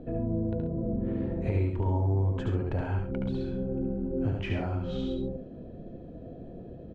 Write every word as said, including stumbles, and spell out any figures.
able to adapt, adjust,